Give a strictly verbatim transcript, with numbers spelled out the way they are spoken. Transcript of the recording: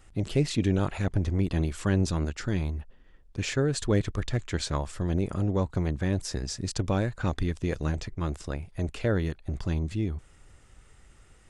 In case you do not happen to meet any friends on the train, the surest way to protect yourself from any unwelcome advances is to buy a copy of the Atlantic Monthly and carry it in plain view.